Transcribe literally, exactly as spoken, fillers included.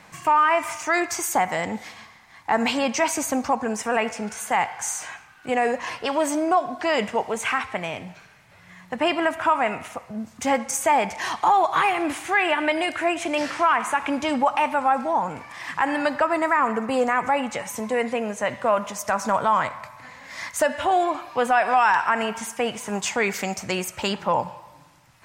five through to seven, um, he addresses some problems relating to sex. You know, it was not good what was happening. The people of Corinth had said, oh, I am free, I'm a new creation in Christ, I can do whatever I want. And then we're going around and being outrageous and doing things that God just does not like. So Paul was like, right, I need to speak some truth into these people.